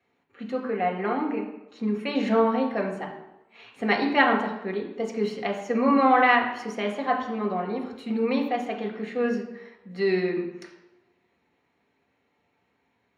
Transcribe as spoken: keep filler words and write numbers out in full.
plutôt que la langue qui nous fait genrer comme ça. Ça m'a hyper interpellée parce que à ce moment-là, parce que c'est assez rapidement dans le livre, tu nous mets face à quelque chose de